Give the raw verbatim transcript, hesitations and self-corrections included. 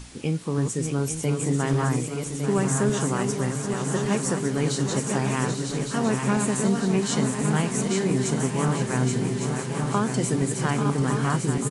influences most things in my life, who I socialize with, the types of relationships I have, how I process information, and my experience of the world around me. Autism is tied into my hobbies.